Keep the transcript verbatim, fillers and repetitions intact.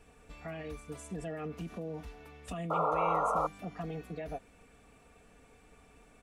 prize is, is around people finding ways of, of coming together.